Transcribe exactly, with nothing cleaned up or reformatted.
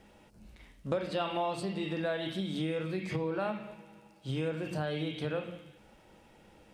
Bir jamoasi dedilarki, yerni ko'lab, yerni tagiga kirib